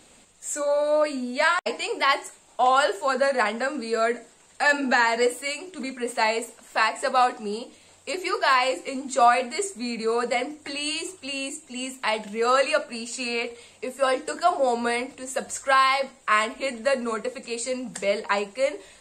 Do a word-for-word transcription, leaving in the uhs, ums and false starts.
So yeah, I think that's all for the random, weird, embarrassing, to be precise, facts about me. If you guys enjoyed this video, then please, please, please, I'd really appreciate if you all took a moment to subscribe and hit the notification bell icon,